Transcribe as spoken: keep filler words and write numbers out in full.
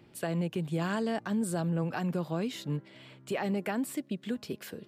Seine geniale Ansammlung an Geräuschen, die eine ganze Bibliothek füllt.